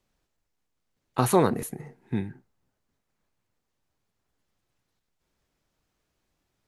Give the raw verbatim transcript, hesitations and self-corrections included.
あ、そうなんですね。うん。